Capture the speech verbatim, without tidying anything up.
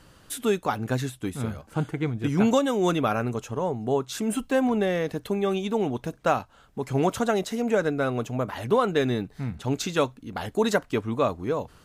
수도 있고 안 가실 수도 있어요. 응, 선택의 문제다. 윤건영 의원이 말하는 것처럼 뭐 침수 때문에 대통령이 이동을 못했다. 뭐 경호처장이 책임져야 된다는 건 정말 말도 안 되는 응. 정치적 말꼬리 잡기에 불과하고요.